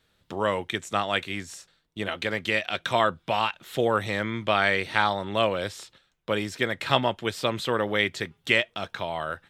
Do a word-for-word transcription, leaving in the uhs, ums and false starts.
broke. It's not like he's, you know, going to get a car bought for him by Hal and Lois, but he's going to come up with some sort of way to get a car